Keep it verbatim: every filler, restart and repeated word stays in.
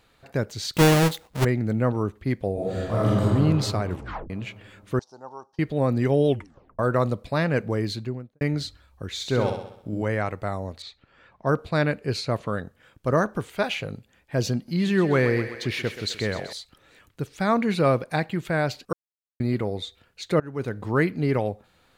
that the scales weighing the number of people on the green side of change versus the number of people on the old part on the planet ways of doing things are still way out of balance. Our planet is suffering, but our profession has an easier way to shift the scales. The founders of AccuFast Needles started with a great needle